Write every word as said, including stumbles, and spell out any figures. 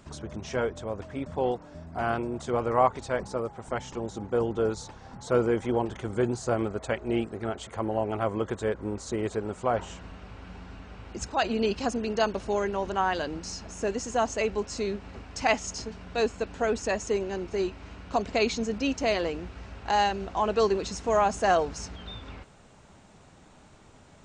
So we can show it to other people and to other architects, other professionals and builders, so that if you want to convince them of the technique, they can actually come along and have a look at it and see it in the flesh. It's quite unique, hasn't been done before in Northern Ireland. So this is us able to test both the processing and the complications and detailing um, on a building which is for ourselves.